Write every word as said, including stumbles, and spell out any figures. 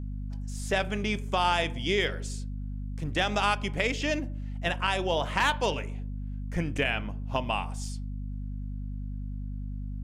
seventy-five years. Condemn the occupation, and I will happily condemn Hamas.